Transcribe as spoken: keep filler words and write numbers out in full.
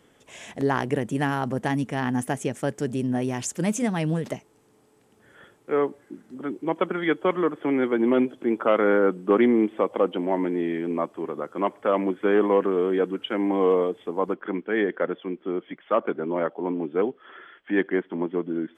la grădina botanică Anastasie Fătu din Iași. Spuneți-ne mai multe! Noaptea Privighetorilor este un eveniment prin care dorim să atragem oamenii în natură. Dacă Noaptea Muzeilor îi aducem să vadă crâmpeie care sunt fixate de noi acolo în muzeu, fie că este un muzeu de